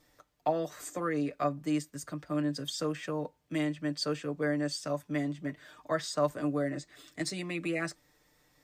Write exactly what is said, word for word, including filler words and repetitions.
all three of these, these components of social management, social awareness, self-management, or self-awareness. And so you may be asking,